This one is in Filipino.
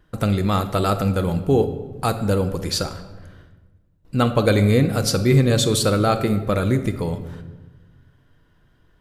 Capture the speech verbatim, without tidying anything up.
at ang lima talatang dalawampu at dalawamput isa. Nang pagalingin at sabihin ni Jesus sa lalaking paralitiko,